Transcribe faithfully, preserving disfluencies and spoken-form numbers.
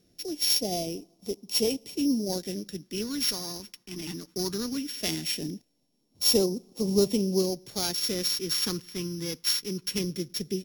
would say that J P Morgan could be resolved in an orderly fashion. So the living will process is something that's intended to be